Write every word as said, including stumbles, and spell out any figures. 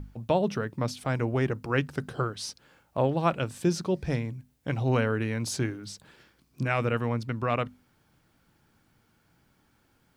Baldric must find a way to break the curse. A lot of physical pain and hilarity ensues. Now that everyone's been brought up